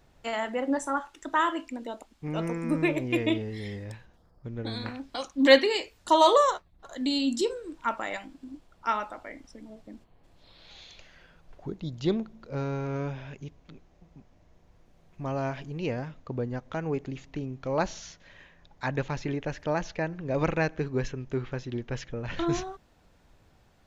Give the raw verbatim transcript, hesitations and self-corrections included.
ya biar nggak salah ketarik nanti otak hmm, otak gue. Iya iya iya. Benar-benar. Hmm, berarti kalau lo di gym apa yang alat apa yang sering ngelakuin? Gue di gym uh, itu malah ini ya kebanyakan weightlifting. Kelas ada fasilitas kelas kan, nggak pernah tuh gue sentuh fasilitas kelas. Oh.